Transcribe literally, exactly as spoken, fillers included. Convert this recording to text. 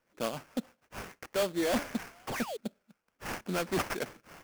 To? Kto wie? Napiszcie.